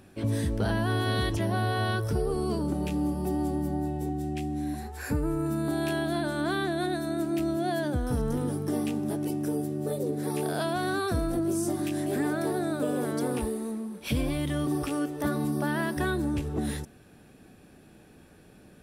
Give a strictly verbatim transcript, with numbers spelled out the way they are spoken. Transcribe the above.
padaku.